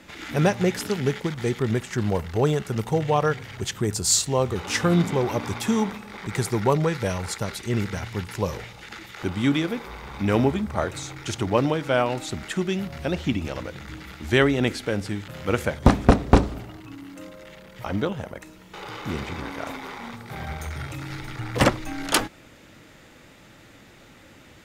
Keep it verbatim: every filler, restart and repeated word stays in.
And that makes the liquid vapor mixture more buoyant than the cold water, which creates a slug or churn flow up the tube because the one-way valve stops any backward flow. The beauty of it? No moving parts, just a one-way valve, some tubing, and a heating element. Very inexpensive, but effective. I'm Bill Hammack, the Engineer Guy.